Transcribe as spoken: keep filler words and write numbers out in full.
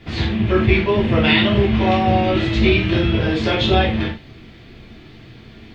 for people from animal claws, teeth, and uh, such like.